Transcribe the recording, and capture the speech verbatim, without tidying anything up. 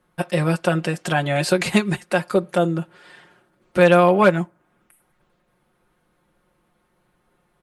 Es bastante extraño eso que me estás contando. Pero bueno,